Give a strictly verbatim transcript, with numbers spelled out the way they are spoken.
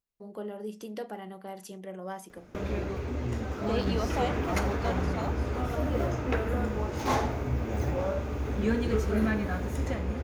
un color distinto para no caer siempre en lo básico. Eh, ¿Y vos sabés qué autor sos? 이 언니가 제일 많이 나한테 쓰지 않니?